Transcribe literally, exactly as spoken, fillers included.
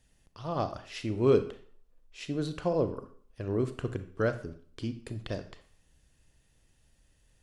Ah, she would. She was a Tolliver, and Ruth took a breath of deep content.